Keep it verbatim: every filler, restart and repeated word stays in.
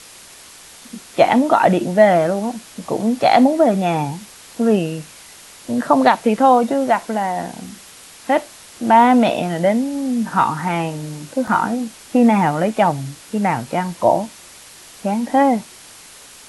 chả muốn gọi điện về luôn á, cũng chả muốn về nhà. Vì không gặp thì thôi, chứ gặp là hết ba mẹ là đến họ hàng cứ hỏi khi nào lấy chồng, khi nào cho ăn cổ, chán thế.